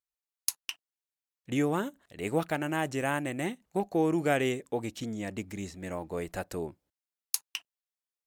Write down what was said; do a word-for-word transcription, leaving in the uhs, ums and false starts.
Riũa rĩgwakana na njĩra nene gũkũ ũrugarĩ ũgĩkinyia degrees mĩrongo ĩtatũ.